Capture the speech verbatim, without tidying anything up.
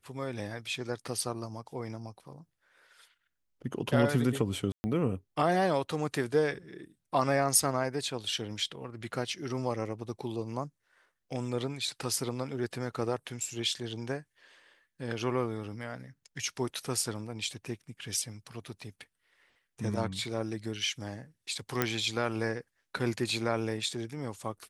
Bu öyle yani bir şeyler tasarlamak, oynamak falan. Peki Ya öyle otomotivde değil. çalışıyorsun değil mi? Aynen aynen otomotivde e, ana yan sanayide çalışıyorum işte. Orada birkaç ürün var arabada kullanılan. Onların işte tasarımdan üretime kadar tüm süreçlerinde e, rol alıyorum yani. Üç boyutlu tasarımdan işte teknik resim, prototip, Hmm. tedarikçilerle görüşme, işte projecilerle, kalitecilerle işte dedim ya farklı